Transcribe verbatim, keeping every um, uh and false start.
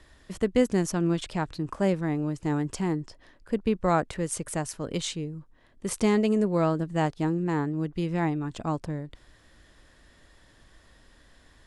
If the business on which Captain Clavering was now intent could be brought to a successful issue, the standing in the world of that young man would be very much altered.